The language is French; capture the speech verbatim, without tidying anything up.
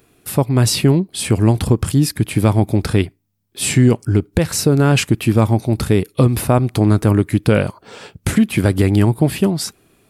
Formation sur l'entreprise que tu vas rencontrer, sur le personnage que tu vas rencontrer, homme-femme, ton interlocuteur. Plus tu vas gagner en confiance.